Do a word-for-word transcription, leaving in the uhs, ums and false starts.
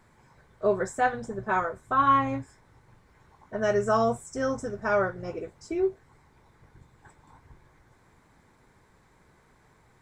over seven to the power of five, and that is all still to the power of negative two.